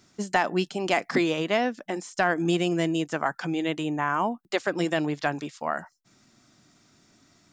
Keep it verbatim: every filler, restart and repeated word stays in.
is that we can get creative and start meeting the needs of our community now differently than we've done before.